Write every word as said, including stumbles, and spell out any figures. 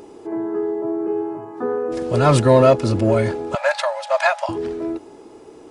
When I was growing up as a boy, my mentor was my papa.